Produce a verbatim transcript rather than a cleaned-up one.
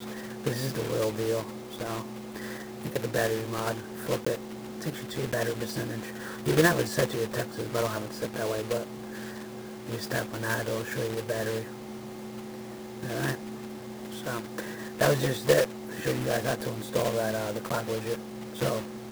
This is the real deal. So you get the battery mod, flip it, takes you to your battery percentage. You can have it set to your Texas, but I don't have it set that way, but you just tap on that, it'll show you the battery. Alright, so that was just it, to show you guys how to install that, uh, the clock widget. So